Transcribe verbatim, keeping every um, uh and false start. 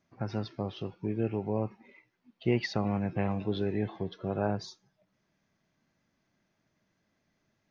پس از پاسخگویی به ربات که یک سامانه پیامگذاری خودکار است